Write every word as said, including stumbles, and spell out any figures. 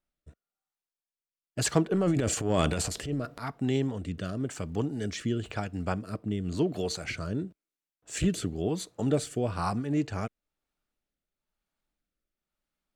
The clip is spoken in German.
Es kommt immer wieder vor, dass das Thema Abnehmen und die damit verbundenen Schwierigkeiten beim Abnehmen so groß erscheinen, viel zu groß, um das Vorhaben in die Tat